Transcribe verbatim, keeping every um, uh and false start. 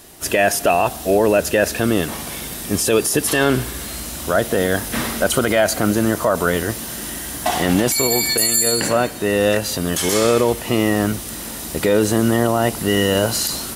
Let's gas stop or let's gas come in. And so it sits down right there. That's where the gas comes in your carburetor. And this little thing goes like this, and there's a little pin that goes in there like this.